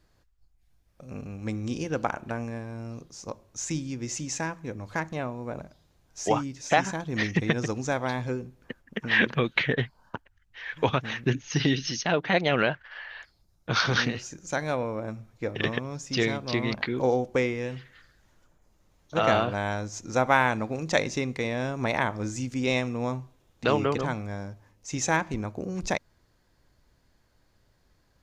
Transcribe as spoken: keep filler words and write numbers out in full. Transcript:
Ừm, mình nghĩ là bạn đang, ơ, s C với C Sharp, kiểu, nó khác nhau bạn ạ. C Ủa, khác C á? Sharp thì mình thấy nó giống Java hơn. Ừm, OK. Ủa, ừm, C C Sharp khác nhau nữa? ừm, s khác nhau mà bạn, kiểu, nó C Chưa Sharp chưa nó nghiên cứu. o o pê hơn. Với cả Ờ, là Java nó cũng chạy trên cái máy ảo gi vi em đúng không? đúng, Thì đúng, cái đúng. thằng, à, C Sharp thì nó cũng chạy